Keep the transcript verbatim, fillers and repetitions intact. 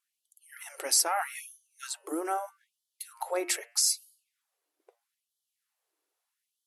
Impresario was Bruno Duqueitrix.